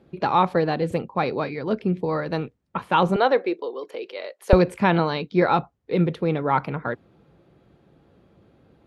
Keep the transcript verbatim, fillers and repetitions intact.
the offer that isn't quite what you're looking for, then a thousand other people will take it. So it's kind of like you're up in between a rock and a hard